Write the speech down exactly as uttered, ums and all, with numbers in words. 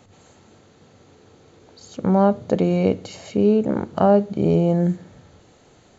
смотреть фильм один